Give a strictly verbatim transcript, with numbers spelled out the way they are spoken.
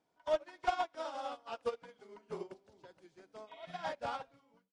onígàgàn àtọ́nílù yòókù ṣe ti ṣe tán.